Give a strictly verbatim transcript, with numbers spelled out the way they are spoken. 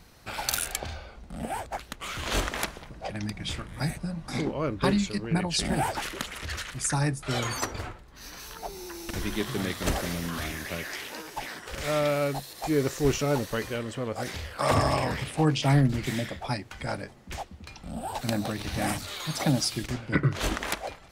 Can I make a short knife then? Oh, how do you get really metal strength? Besides the... I think you have to make them from the main type. Uh, yeah, the forged iron will break down as well, I think. Oh, the forged iron, you can make a pipe. Got it. And then break it down. That's kind of stupid, but...